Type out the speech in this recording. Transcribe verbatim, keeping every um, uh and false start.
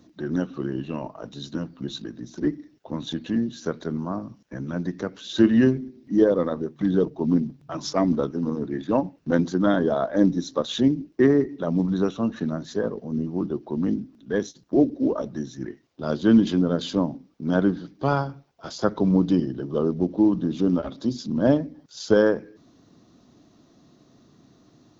de neuf régions à dix-neuf plus les districts constitue certainement un handicap sérieux. Hier, on avait plusieurs communes ensemble dans une même région. Maintenant, il y a un dispatching et la mobilisation financière au niveau des communes laisse beaucoup à désirer. La jeune génération n'arrive pas à s'accommoder. Vous avez beaucoup de jeunes artistes, mais c'est